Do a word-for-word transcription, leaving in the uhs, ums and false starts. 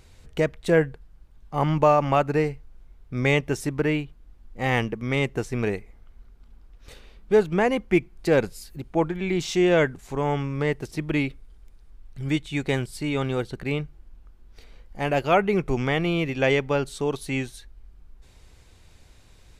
captured Amba Madre, Main Sibri and Main Simre. There's many pictures reportedly shared from Main Sibri which you can see on your screen, and according to many reliable sources,